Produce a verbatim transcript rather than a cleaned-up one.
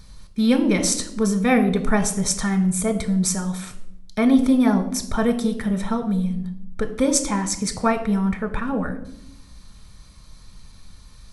The youngest was very depressed this time and said to himself, "Anything else Puddocky could have helped me in, but this task is quite beyond her power."